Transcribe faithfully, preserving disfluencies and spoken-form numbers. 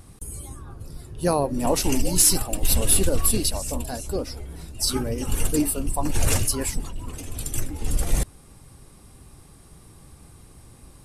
要描述一系统所需的最小状态个数，即为微分方程的阶数。